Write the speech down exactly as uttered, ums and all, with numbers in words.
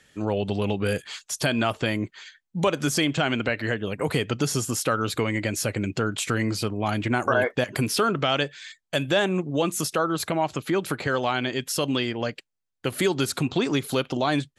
and rolled a little bit. It's ten nothing. But at the same time, in the back of your head, you're like, okay, but this is the starters going against second and third strings of the lines. You're not really right. that concerned about it. And then once the starters come off the field for Carolina, it's suddenly like the field is completely flipped. The lines